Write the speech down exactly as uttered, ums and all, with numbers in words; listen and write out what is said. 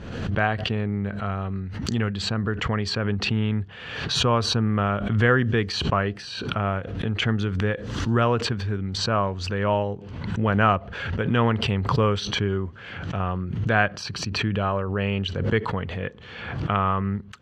back in, um, you know, December twenty seventeen, saw some uh, very big spikes uh, in terms of the relative to themselves. They all went up, but no one came close to um, that sixty-two dollar range that Bitcoin hit. Um,